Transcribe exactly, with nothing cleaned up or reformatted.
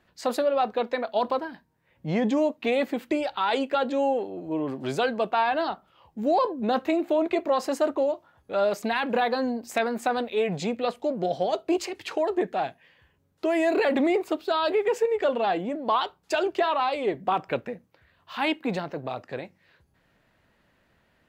सबसे पहले बात करते हैं, और पता है ये जो के फिफ्टी आई का जो रिजल्ट बताया ना, वो नथिंग फोन के प्रोसेसर को स्नैपड्रैगन सेवन सेवन एट जी प्लस को बहुत पीछे छोड़ देता है। तो ये रेडमी सबसे आगे कैसे निकल रहा है, ये बात चल क्या रहा है, ये बात करते हैं। हाइप की जहां तक बात करें